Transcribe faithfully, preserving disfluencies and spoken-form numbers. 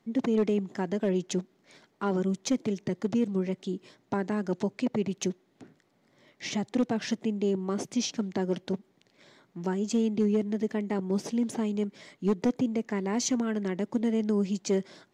രണ്ടുപേരുടെയും കഥ കഴിച്ചു. അവർ ഉച്ചത്തിൽ തക്ബീർ മുഴക്കി പതാക പൊക്കിപ്പിടിച്ചു. ശത്രുപക്ഷത്തിൻ്റെ മസ്തിഷ്കം തകർത്തു. വൈജയന്തി ഉയർന്നത് കണ്ട മുസ്ലിം സൈന്യം യുദ്ധത്തിൻ്റെ കലാശമാണ് നടക്കുന്നതെന്ന് ഊഹിച്ച്